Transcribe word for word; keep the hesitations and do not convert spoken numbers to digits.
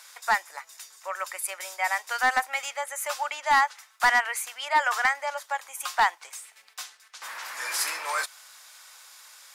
Nepantla, por lo que se brindarán todas las medidas de seguridad para recibir a lo grande a los participantes. En sí no es